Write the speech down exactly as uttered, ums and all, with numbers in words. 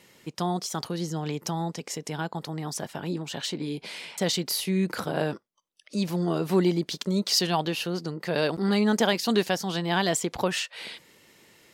Les tentes, ils s'introduisent dans les tentes, et cetera. Quand on est en safari, ils vont chercher les sachets de sucre, euh, ils vont euh, voler les pique-niques, ce genre de choses. Donc, euh, on a une interaction de façon générale assez proche.